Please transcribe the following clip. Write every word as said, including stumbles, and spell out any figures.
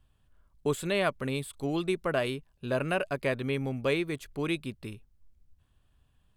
ਉਸਨੇ ਆਪਣੀ ਸਕੂਲ ਦੀ ਪੜ੍ਹਾਈ ਲਰਨਰ ਅਕੈਡਮੀ, ਮੁੰਬਈ ਵਿੱਚ ਪੂਰੀ ਕੀਤੀ।